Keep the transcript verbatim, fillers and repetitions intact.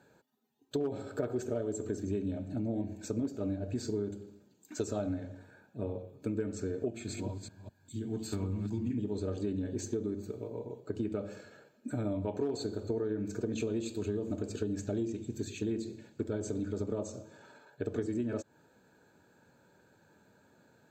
То, как выстраивается произведение, оно, с одной стороны, описывает социальные э, тенденции общества, и от э, глубины его зарождения исследует э, какие-то э, вопросы, которые, с которыми человечество живет на протяжении столетий и тысячелетий, пытается в них разобраться. Это произведение